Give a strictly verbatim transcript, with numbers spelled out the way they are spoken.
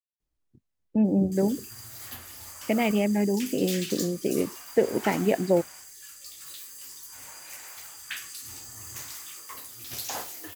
Ừm, ừm, đúng. Cái này thì em nói đúng, chị chị chị tự trải nghiệm rồi.